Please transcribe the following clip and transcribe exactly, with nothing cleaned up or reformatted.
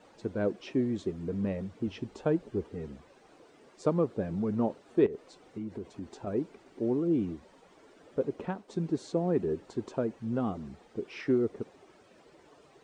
about choosing the men he should take with him. Some of them were not fit either to take or leave, but the captain decided to take none but sure